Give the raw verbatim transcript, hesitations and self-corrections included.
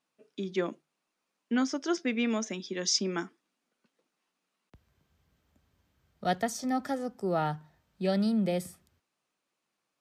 Y yo, nosotros vivimos en Hiroshima. 私の家族はよにんです。